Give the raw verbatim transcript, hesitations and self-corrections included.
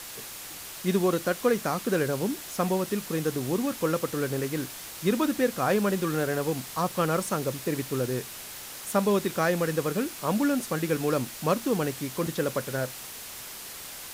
இது ஒரு தற்கொலை தாக்குதல் எனவும் சம்பவத்தில் குறைந்தது ஒருவர் கொல்லப்பட்டுள்ள நிலையில் இருபது பேர் காயமடைந்துள்ளனர் எனவும் ஆப்கான் அரசாங்கம் தெரிவித்துள்ளது. சம்பவத்தில் காயமடைந்தவர்கள் ஆம்புலன்ஸ் வண்டிகள் மூலம் மருத்துவமனைக்கு கொண்டு செல்லப்பட்டனர்.